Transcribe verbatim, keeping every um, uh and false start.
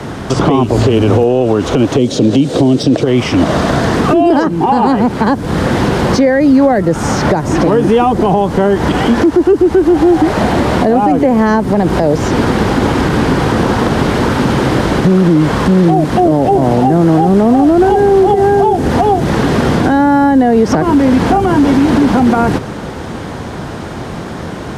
It's a complicated hole where it's going to take some deep concentration. Oh my! Jerry, you are disgusting. Where's the alcohol cart? I don't uh, think they have one of those. Mm-hmm. Mm-hmm. Oh, oh, oh, oh, oh, no, no, no, no, no, no, no, no. Oh, oh, oh. Uh, no, you suck. Come on, baby. Come on, baby. You can come back.